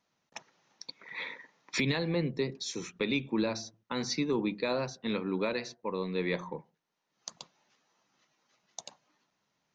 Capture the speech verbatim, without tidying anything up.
Finalmente, sus películas han sido ubicadas en los lugares por donde viajó.